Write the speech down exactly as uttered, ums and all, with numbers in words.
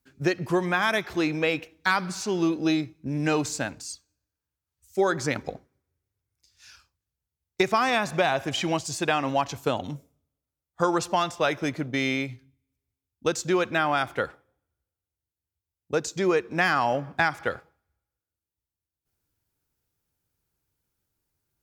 that grammatically make absolutely no sense. For example, if I ask Beth if she wants to sit down and watch a film, her response likely could be, let's do it now after. Let's do it now after.